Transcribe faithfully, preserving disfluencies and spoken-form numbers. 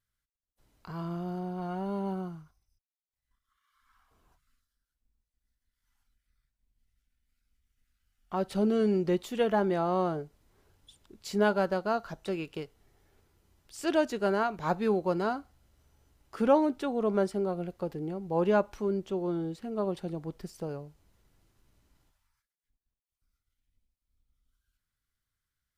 아, 아, 저는 뇌출혈하면 지나가다가 갑자기 이렇게 쓰러지거나 마비 오거나 그런 쪽으로만 생각을 했거든요. 머리 아픈 쪽은 생각을 전혀 못했어요.